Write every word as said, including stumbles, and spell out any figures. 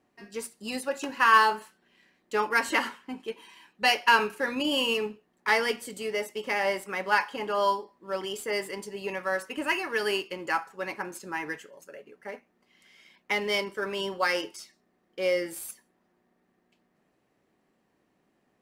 just use what you have. Don't rush out. But um, for me, I like to do this because my black candle releases into the universe, because I get really in depth when it comes to my rituals that I do, okay? And then for me, white is